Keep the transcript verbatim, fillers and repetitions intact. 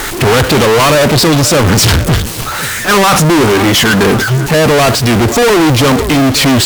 Directed a lot of episodes of Severance. Had a lot to do with it, he sure did. Had a lot to do. Before we jump into